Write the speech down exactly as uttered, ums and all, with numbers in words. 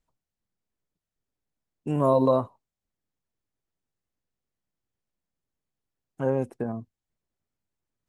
Valla evet ya.